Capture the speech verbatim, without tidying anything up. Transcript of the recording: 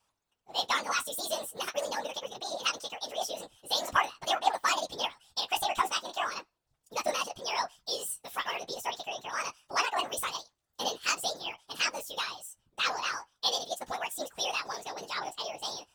They've gone the last two seasons not really knowing who their kicker's going to be and having kicker injury issues, and Zane's a part of that. But they were able to find Eddie Pinheiro. And if Chris Taylor comes back into Carolina, you have to imagine that Pinheiro is the front runner to be the starting kicker in Carolina. But why not go ahead and re-sign Eddie? And then have Zane here and have those two guys battle it out. And then if it gets to the point where it seems clear that one's going to win the job, whether it's Eddie or Zane,